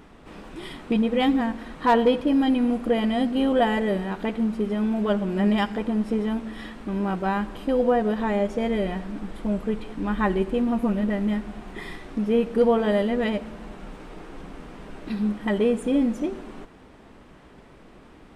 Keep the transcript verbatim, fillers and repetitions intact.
बेनिफ्राय आंहा हालदै थेमानि मुख्रायानो गेवला आरो आखाइ थोंसेजों मबाइल हमनानै आखाइ थोंसेजों माबा खेवबायबो हायासै आरो संख्रि मा हालदै थेमाखौनो दानिया जे गोबाव लालायलायबाय हालदै एसे होनोसै